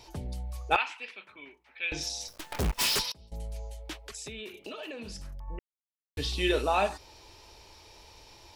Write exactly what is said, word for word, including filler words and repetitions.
That's difficult because, see, Nottingham's a student life.